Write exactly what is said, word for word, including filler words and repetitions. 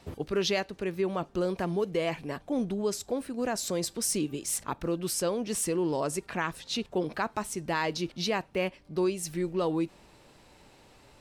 O projeto prevê uma planta moderna, com duas configurações possíveis. A produção de celulose kraft com capacidade de até dois vírgula oito